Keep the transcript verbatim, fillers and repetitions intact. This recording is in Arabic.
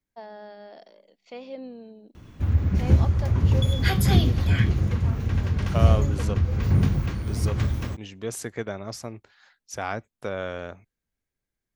آه، فاهم فاهم اكتر في شغل الانيميشن وفكرته عامله ازاي. اه بالظبط. بالظبط. مش بس كده، انا اصلا ساعات آه،